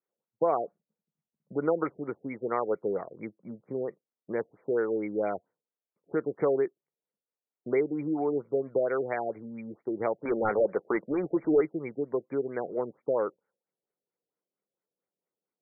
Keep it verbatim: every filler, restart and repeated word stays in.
But the numbers for the season are what they are. You you can't necessarily uh, sugarcoat it. Maybe he would have been better had he stayed healthy and not had the freak knee situation. He did look good in that one start.